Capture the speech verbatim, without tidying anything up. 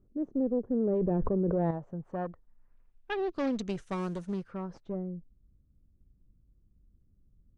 Miss Middleton lay back on the grass and said, "Are you going to be fond of me, Crossjay?"